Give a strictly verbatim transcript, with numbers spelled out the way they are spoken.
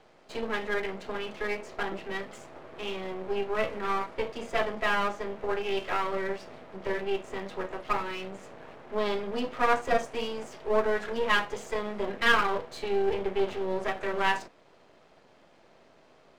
two hundred twenty-three expungements, and we've written off fifty-seven thousand forty-eight dollars and thirty-eight cents worth of fines. When we process these orders, we have to send them out to individuals at their last